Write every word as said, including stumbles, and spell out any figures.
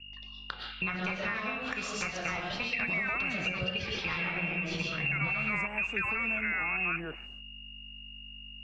Nach der Tagung frisst das Weibchen und das sämtliche kleine Männchen. My name is Ashley Freeman. I am your